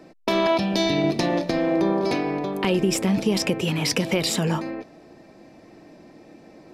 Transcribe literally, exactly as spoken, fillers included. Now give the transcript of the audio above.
Hay distancias que tienes que hacer solo.